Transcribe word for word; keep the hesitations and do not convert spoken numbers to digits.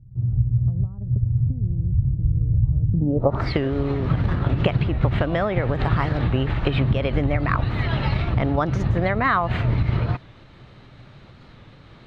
a lot of the key to our being able to get people familiar with the Highland beef is you get it in their mouth. And once it's in their mouth,